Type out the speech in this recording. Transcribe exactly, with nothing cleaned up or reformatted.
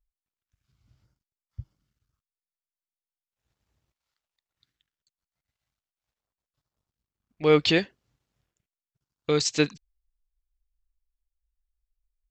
Ouais, ok. Euh, c'était...